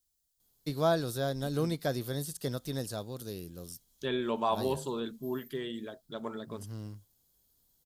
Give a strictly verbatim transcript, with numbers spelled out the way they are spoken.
Igual, o sea, no- la única diferencia es que no tiene el sabor de los... De lo Vaya. baboso del pulque y la, la- bueno, la cosa. Ujú.